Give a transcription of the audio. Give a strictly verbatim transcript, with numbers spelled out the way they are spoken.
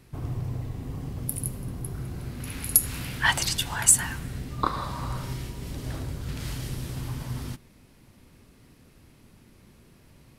아들이 좋아서요.